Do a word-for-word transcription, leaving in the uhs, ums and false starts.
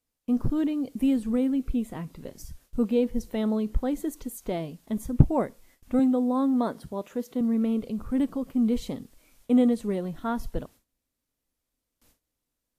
including the Israeli peace activist who gave his family places to stay and support during the long months while Tristan remained in critical condition in an Israeli hospital.